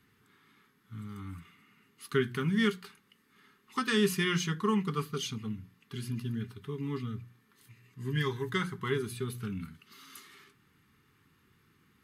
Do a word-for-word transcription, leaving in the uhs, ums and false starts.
скрыть конверт. Хотя если режущая кромка достаточно там три сантиметра, то можно в умелых руках и порезать все остальное.